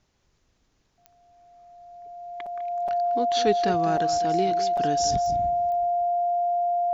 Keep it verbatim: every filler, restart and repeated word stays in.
лучшие товары с алиэкспресс